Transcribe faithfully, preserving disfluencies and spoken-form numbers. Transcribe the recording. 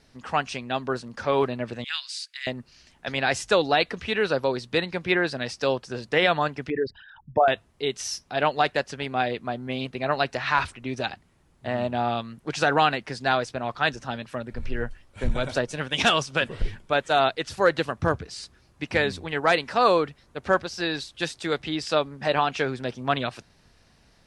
and crunching numbers and code and everything else. And I mean, I still like computers. I've always been in computers, and I still, to this day, I'm on computers. But it's I don't like that to be my, my main thing. I don't like to have to do that. And um, which is ironic because now I spend all kinds of time in front of the computer doing websites and everything else. But right. but uh, it's for a different purpose. Because mm. when you're writing code, the purpose is just to appease some head honcho who's making money off it.